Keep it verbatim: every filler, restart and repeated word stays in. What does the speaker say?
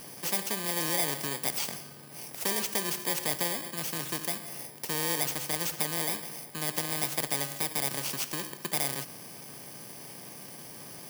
Falta una medida de equivocarse. Solo está dispuesta a todo, no significa que la sociedad española no tenga la fortaleza para resistir y para resistir.